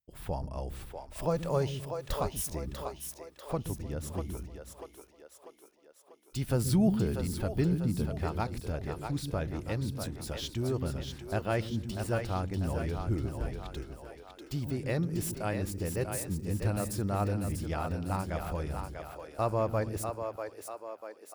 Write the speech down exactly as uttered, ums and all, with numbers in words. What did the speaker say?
Form auf. Freut euch trotzdem von Tobias Riegel. Die Versuche, den verbindenden Charakter der Fußball-W M zu zerstören, erreichen dieser Tage neue Höhepunkte. Die W M ist eines der letzten internationalen medialen Lagerfeuer. Aber weil es